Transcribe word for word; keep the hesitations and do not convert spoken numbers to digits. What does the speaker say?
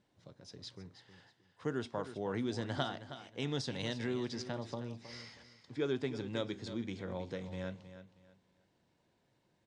fuck, I say Spring. Critters Part Four. He was in uh, Amos and Andrew, which is kind of funny. A few other things of note because we'd be here all day, man.